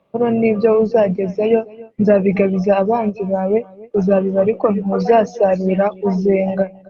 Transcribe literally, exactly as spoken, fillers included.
amahoro n'ibyo uzagezayo nzabigabiza abanzi bawe uzabiba ariko ntuzasarura uzenga